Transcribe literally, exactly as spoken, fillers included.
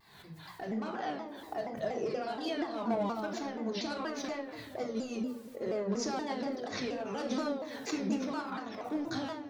المرأة الإيرانية لها مواقفها المشرفة اللي وصلت أخيرا الرجل في الدفاع عن حقوقها